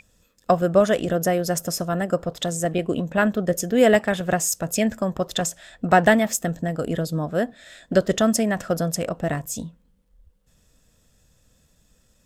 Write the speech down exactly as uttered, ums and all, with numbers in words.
O wyborze i rodzaju zastosowanego podczas zabiegu implantu decyduje lekarz wraz z pacjentką podczas badania wstępnego i rozmowy dotyczącej nadchodzącej operacji.